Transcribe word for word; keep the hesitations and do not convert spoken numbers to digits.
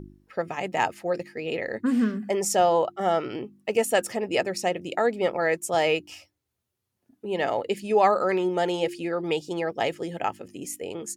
provide that for the creator. Mm-hmm. And so um, I guess that's kind of the other side of the argument where it's like, you know, if you are earning money, if you're making your livelihood off of these things,